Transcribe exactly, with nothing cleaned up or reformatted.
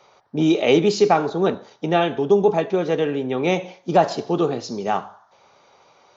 미 에이비씨 방송은 이날 노동부 발표 자료를 인용해 이같이 보도했습니다.